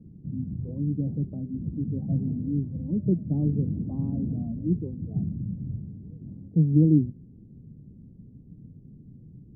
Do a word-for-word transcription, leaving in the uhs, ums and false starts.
going to get hit by these super heavy moves. And it only takes Bowser five uh, neutral strikes to really